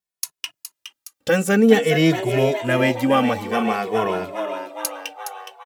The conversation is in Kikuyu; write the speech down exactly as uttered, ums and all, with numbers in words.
Tanzania ĩrĩ ngumo na wenji wa mahiga ma goro.